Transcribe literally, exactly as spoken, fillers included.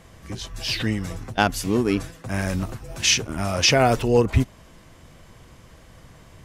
is streaming. Absolutely. And sh uh, shout out to all the people